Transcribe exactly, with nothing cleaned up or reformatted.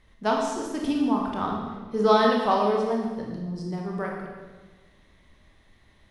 Thus, as the king walked on, his line of followers lengthened and was never broken.